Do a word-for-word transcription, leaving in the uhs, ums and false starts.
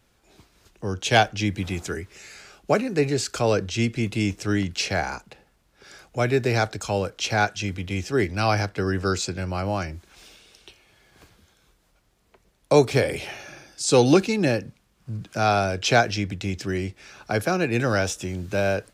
or Chat G P T three. Why didn't they just call it G P T three Chat? Why did they have to call it Chat G P T three? Now I have to reverse it in my mind. Okay, so looking at uh, Chat G P T three, I found it interesting that